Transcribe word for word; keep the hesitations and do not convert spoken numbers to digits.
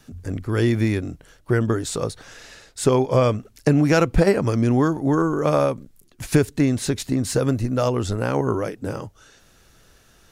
and gravy and cranberry sauce. So, um, and we got to pay them. I mean, we're we're uh, fifteen, sixteen, seventeen dollars an hour right now.